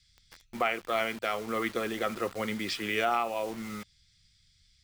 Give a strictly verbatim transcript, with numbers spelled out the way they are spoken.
va a ir probablemente a un lobito de licántropo en invisibilidad o a un